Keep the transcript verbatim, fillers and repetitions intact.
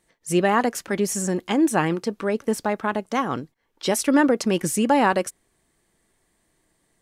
ZBiotics produces an enzyme to break this byproduct down. Just remember to make ZBiotics